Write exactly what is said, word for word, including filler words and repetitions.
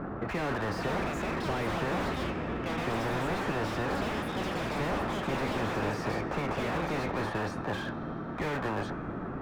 Pi adresi, byte, gönderme süresi ve gecikme süresi. T T L gecikme süresidir. Gördünüz.